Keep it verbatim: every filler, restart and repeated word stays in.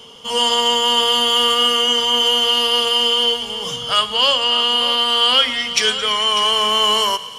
هوایی که دارم